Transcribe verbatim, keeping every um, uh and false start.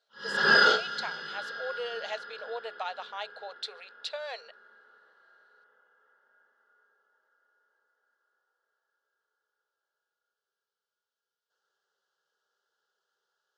The city of Cape Town has, ordered, has been ordered by the High Court to return